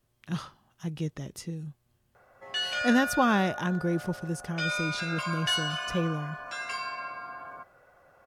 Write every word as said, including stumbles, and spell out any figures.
Oh, I get that too. And that's why I'm grateful for this conversation with Mesa Taylor.